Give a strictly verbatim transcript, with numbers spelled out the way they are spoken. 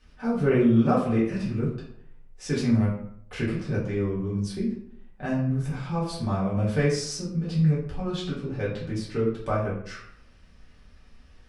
How very lovely Etty looked, sitting on cricket at the old woman's feet, and with a half-smile on her face, submitting her polished little head to be stroked by her tr